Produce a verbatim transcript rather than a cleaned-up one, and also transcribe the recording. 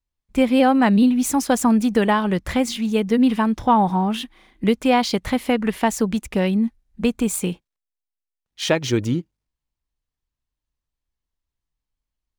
Ethereum à mille huit cent soixante-dix dollars le treize juillet deux mille vingt-trois en range, l'E T H est très faible face au Bitcoin, B T C. Chaque jeudi,